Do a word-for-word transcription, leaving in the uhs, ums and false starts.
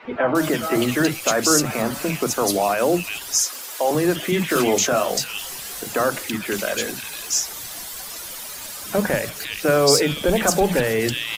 ever get dangerous cyber enhancements with her wild? Only the future will tell. The dark future, that is. Okay, so it's been a couple of days.